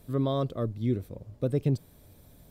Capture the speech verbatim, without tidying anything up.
Vermont are beautiful, but they can